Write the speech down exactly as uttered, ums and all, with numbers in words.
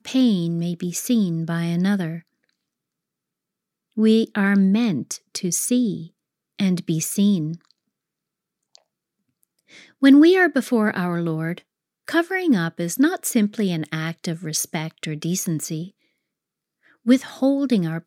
pain may be seen by another. We are meant to see and be seen. When we are before our Lord, covering up is not simply an act of respect or decency. Withholding our